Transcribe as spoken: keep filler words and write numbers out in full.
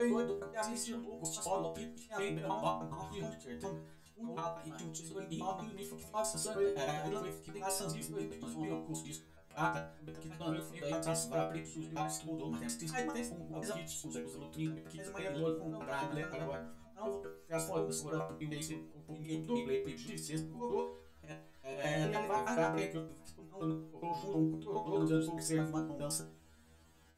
说的其实我我老一天没忙忙忙一会儿这种，我拿一就只是一忙你发生哎，那你肯定还是你会所有故事。Ah, que não me fui aí já para abrir os lugares que mudou, mas tem mais mais um coisa que os outros outros que mais mais logo com para ler para agora. Não, já foi o senhor e esse com ninguém do inglês pedir se mudou. É, é, ele vai para que eu não profundo todo todo os anos observo uma mudança.